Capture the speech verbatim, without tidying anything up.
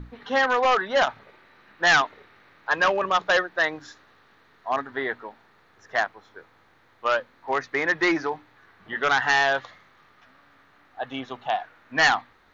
Camera loaded, yeah. Now, I know one of my favorite things on a vehicle is capless fill. But, of course, being a diesel, you're going to have a diesel cap. Now,